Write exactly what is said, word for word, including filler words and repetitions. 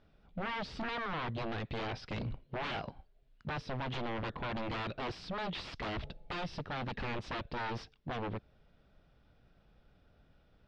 Where's Slumlord, you might be asking? Well, this original recording got a smidge scuffed. Basically, the concept is, well, we